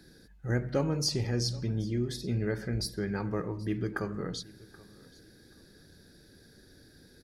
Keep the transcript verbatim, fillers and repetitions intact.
Rhabdomancy has been used in reference to a number of biblical verses.